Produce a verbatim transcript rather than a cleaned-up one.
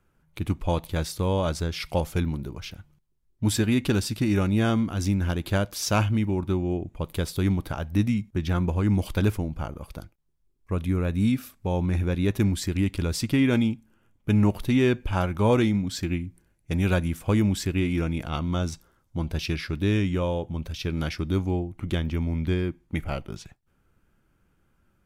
که تو پادکست ها ازش غافل مونده باشن. موسیقی کلاسیک ایرانی هم از این حرکت سهمی برده و پادکست های متعددی به جنبه های مختلف اون پرداختن. رادیو ردیف با محوریت موسیقی کلاسیک ایرانی به نقطه پرگار این موسیقی، یعنی ردیف های موسیقی ایرانی اعم از منتشر شده یا منتشر نشده و تو گنج مونده میپردازه.